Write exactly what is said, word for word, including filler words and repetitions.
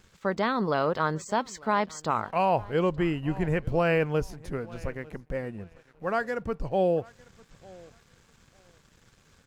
for download on Subscribestar. Oh, it'll be. You can hit play and listen to it just like a companion. We're not going to put the whole